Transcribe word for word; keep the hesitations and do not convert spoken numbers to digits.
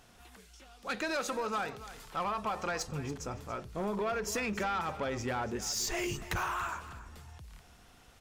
Ué, cadê o seu bonsai? Tava lá pra trás, escondido, safado. Vamos agora de cem k, rapaziada. cem k!